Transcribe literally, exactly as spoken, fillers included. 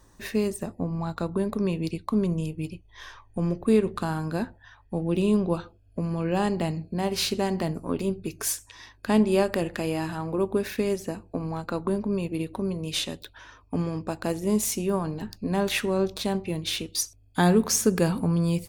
Feeza omu mwaka gw'enkumi ibiri ikumi niibiri omu kwirukanga oburingwa omu London narishi London Olympics kandi yaagaruka yahangura ogw'efeeza omu mwaka gw'enkumi ibiri ikumi niishatu omu mpaka z'ensi yoona narishi World Championships arikusiga omunye